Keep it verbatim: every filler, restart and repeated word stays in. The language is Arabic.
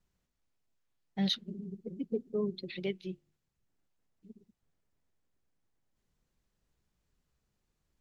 انا شفت الصوت والحاجات دي.